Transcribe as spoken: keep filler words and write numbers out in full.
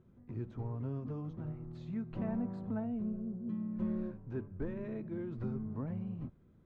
It's one of those nights you can't explain that beggars the brain.